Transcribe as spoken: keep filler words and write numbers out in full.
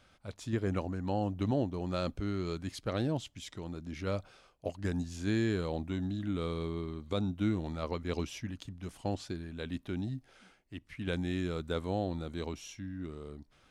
attire énormément de monde. On a un peu d'expérience puisqu'on a déjà organisé en deux mille vingt-deux, on avait reçu l'équipe de France et la Lettonie. Et puis l'année d'avant, on avait reçu euh,